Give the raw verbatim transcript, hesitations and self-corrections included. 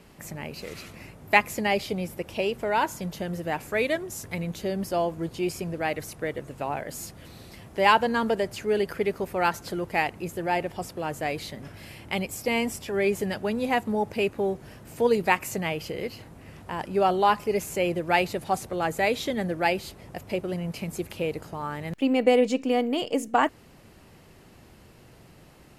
Vaccinated. Vaccination is the key for us in terms of our freedoms and in terms of reducing the rate of spread of the virus. The other number that's really critical for us to look at is the rate of hospitalisation, and it stands to reason that when you have more people fully vaccinated, uh, you are likely to see the rate of hospitalisation and the rate of people in intensive care decline. And Premier Berejiklian ने इस बात